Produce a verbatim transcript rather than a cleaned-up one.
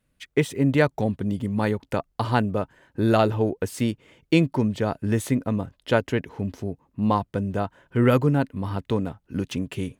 East India ꯀꯣꯝꯄꯅꯤꯒꯤ ꯃꯥꯌꯣꯛꯇ ꯑꯍꯥꯟꯕ ꯂꯥꯜꯍꯧ ꯑꯁꯤ ꯏꯪ ꯀꯨꯝꯖꯥ ꯂꯤꯁꯤꯡ ꯑꯃ ꯆꯥꯇ꯭ꯔꯦꯠ ꯍꯨꯝꯐꯨ ꯃꯥꯄꯟꯗ ꯔꯘꯨꯅꯥꯊ ꯃꯍꯥꯇꯣꯅ ꯂꯨꯆꯤꯡꯈꯤ꯫